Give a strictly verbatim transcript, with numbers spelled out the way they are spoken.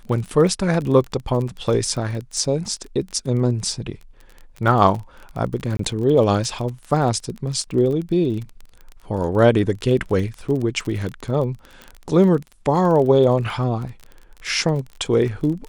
When first I had looked upon the place I had sensed its immensity. Now I began to realize how vast it must really be, for already the gateway through which we had come glimmered far away on high, shrunk to a hoop